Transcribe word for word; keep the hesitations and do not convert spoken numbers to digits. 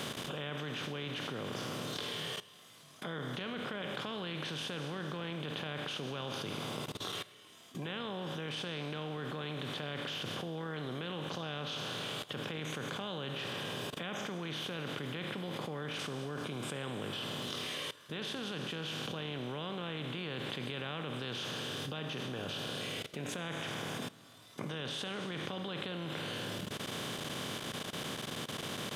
average wage growth. Our Democrat colleagues have said we're going to tax the wealthy. Now they're saying, no, we're going to tax the poor and the middle class to pay for college after we set a predictable course for working families. This is a just plain wrong idea to get out of this budget mess. In fact, the Senate Republican